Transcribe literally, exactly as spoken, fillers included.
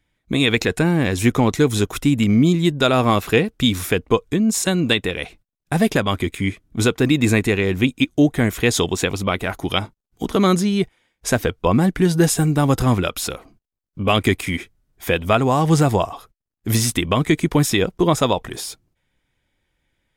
Mais avec le temps, à ce compte-là vous a coûté des milliers de dollars en frais, puis vous ne faites pas une scène d'intérêt. Avec la Banque Q, vous obtenez des intérêts élevés et aucun frais sur vos services bancaires courants. Autrement dit, ça fait pas mal plus de scènes dans votre enveloppe, ça. Banque Q, faites valoir vos avoirs. Visitez banque q point c a pour en savoir plus.